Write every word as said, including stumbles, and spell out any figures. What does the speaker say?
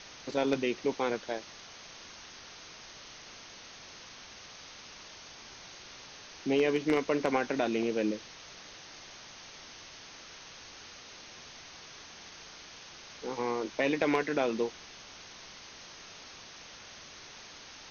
मसाला देख लो कहाँ रखा है। नहीं, अब इसमें अपन टमाटर डालेंगे पहले। हाँ, पहले टमाटर डाल दो।